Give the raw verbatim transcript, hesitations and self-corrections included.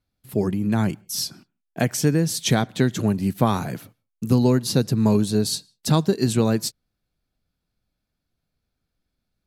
forty nights. Exodus chapter twenty-five. The Lord said to Moses, "Tell the Israelites